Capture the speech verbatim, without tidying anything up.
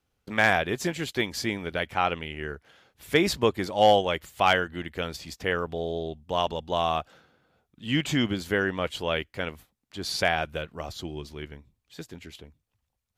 mad. It's interesting seeing the dichotomy here. Facebook is all like fire Gutekunst, he's terrible, blah, blah, blah. YouTube is very much like kind of just sad that Rasul is leaving. It's just interesting.